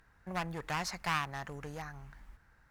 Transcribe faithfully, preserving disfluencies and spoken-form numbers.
วันหยุดราชการนะรู้หรือยัง